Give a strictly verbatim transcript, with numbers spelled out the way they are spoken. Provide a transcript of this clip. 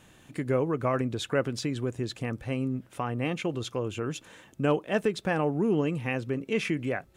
week ago regarding discrepancies with his campaign financial disclosures. No ethics panel ruling has been issued yet.